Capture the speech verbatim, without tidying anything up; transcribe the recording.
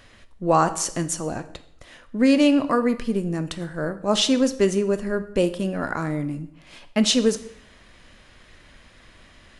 Watts and Select, reading or repeating them to her while she was busy with her baking or ironing, and she was